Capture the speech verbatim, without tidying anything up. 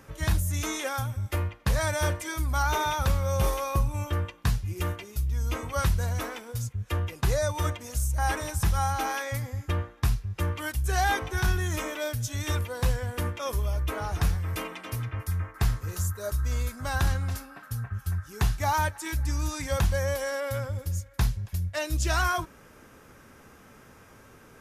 can see a better tomorrow. If we do our best, then they would be satisfied. Protect the little children, oh I cry. Mister Big Man, you got to do your best. And Jah